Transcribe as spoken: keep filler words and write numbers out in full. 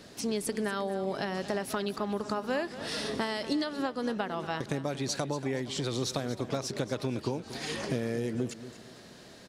sygnału telefonii komórkowych i nowe wagony barowe. Jak najbardziej schabowy jajecznica zostają jako klasyka gatunku. Jakby